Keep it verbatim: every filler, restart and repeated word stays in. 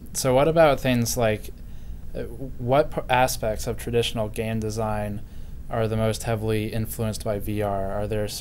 So what about things like, what aspects of traditional game design are the most heavily influenced by V R? Are there